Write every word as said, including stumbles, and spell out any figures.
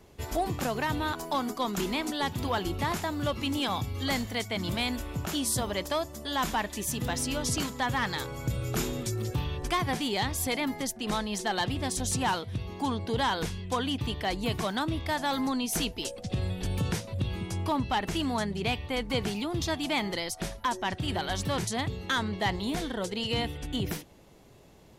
Un programa on combinem l'actualitat amb l'opinió, l'entreteniment i, sobretot, la participació ciutadana. Cada dia serem testimonis de la vida social, cultural, política i econòmica del municipi. Compartim-ho en directe de dilluns a divendres, a partir de les dotze, amb Daniel Rodríguez I F.